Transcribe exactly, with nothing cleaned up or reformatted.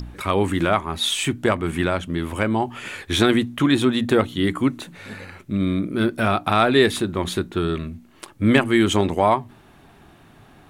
Trao-Villars, un superbe village, mais vraiment, j'invite tous les auditeurs qui écoutent à, à aller dans cet euh, merveilleux endroit